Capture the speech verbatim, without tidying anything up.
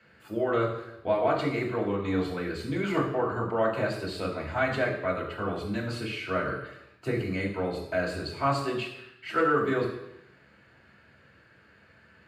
Florida, while watching April O'Neil's latest news report, her broadcast is suddenly hijacked by the Turtles' nemesis Shredder. Taking April's as his hostage, Shredder reveals